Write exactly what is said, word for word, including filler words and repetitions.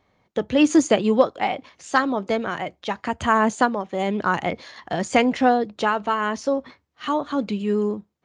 the places that you work at, some of them are at Jakarta, some of them are at uh, Central Java. So how how do you